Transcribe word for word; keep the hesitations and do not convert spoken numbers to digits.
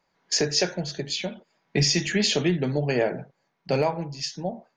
Cette circonscription est située sur l'île de Montréal, dans l'arrondissement